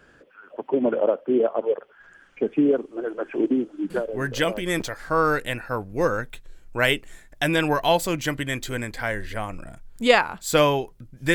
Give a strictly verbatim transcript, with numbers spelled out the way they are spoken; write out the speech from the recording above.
الحكومة العراقية عبر كثير من المسؤولين. We're jumping into her and her work, right? And then we're also jumping into an entire genre. Yeah. So this